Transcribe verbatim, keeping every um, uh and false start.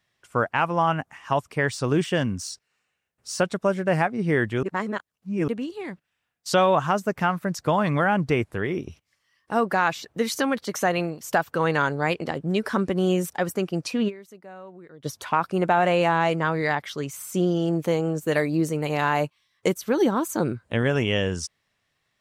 for Avalon Healthcare Solutions. Such a pleasure to have you here, Julie. I'm happy to be here. So how's the conference going? We're on day three. Oh, gosh, there's so much exciting stuff going on, right? New companies. I was thinking two years ago, we were just talking about A I. Now you're actually seeing things that are using A I. It's really awesome. It really is.